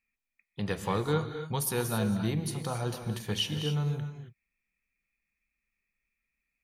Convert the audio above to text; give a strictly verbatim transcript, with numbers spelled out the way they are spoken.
In der Folge musste er seinen Lebensunterhalt mit verschiedenen